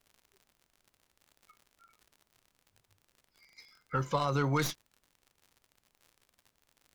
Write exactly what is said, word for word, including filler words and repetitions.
Her father whispered